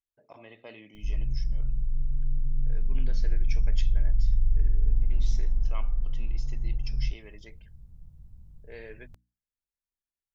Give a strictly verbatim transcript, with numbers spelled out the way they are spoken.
Amerika ile yürüyeceğini düşünüyorum. Bunun da sebebi çok açık ve net. Birincisi, Trump Putin'in istediği birçok şeyi verecek ve